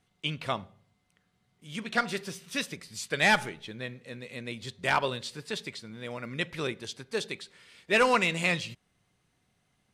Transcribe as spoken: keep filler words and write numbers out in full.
income. You become just a statistic, just an average, and then and, and they just dabble in statistics, and then they want to manipulate the statistics. They don't want to enhance